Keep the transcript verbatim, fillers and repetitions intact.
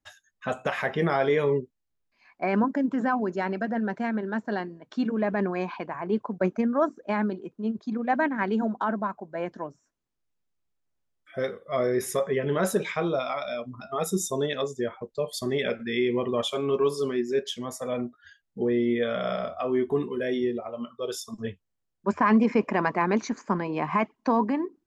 هتضحكين عليهم. آه، ممكن تزود، يعني بدل ما تعمل مثلا كيلو لبن واحد عليه كوبايتين رز، اعمل اتنين كيلو لبن عليهم اربع كوبايات رز. حلو. آه، الص- يعني مقاس الحلة، آه، مقاس الصينية قصدي، أحطها في صينية قد إيه برضه عشان الرز ما يزيدش مثلا، وي... آه، أو يكون قليل على مقدار الصينية. بص عندي فكرة، ما تعملش في صينية، هات طاجن